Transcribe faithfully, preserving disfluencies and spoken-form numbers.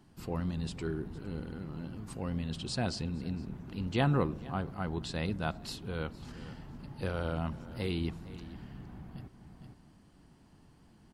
Foreign Minister, uh, Foreign Minister says. In in, in general, I, I would say that uh, uh, a